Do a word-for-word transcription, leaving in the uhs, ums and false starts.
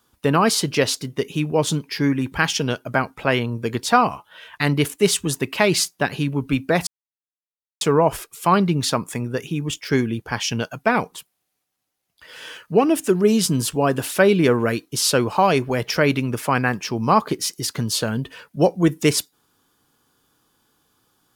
then I suggested that he wasn't truly passionate about playing the guitar. And if this was the case, that he would be better off finding something that he was truly passionate about. One of the reasons why the failure rate is so high where trading the financial markets is concerned, what with this